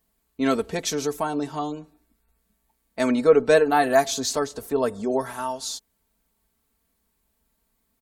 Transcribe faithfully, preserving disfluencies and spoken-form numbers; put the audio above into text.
You know, the pictures are finally hung. And when you go to bed at night, it actually starts to feel like your house.